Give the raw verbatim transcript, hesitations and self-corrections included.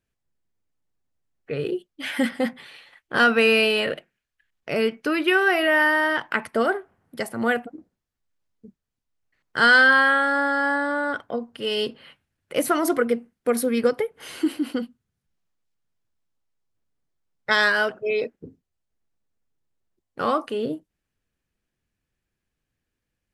Ok. A ver, el tuyo era actor, ya está muerto. Ah, ok. ¿Es famoso porque por su bigote? Ah, ok. Ok.